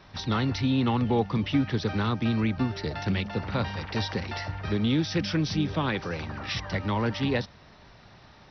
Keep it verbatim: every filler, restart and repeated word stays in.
nineteen onboard computers have now been rebooted to make the perfect estate. The new Citroën C five range, technology as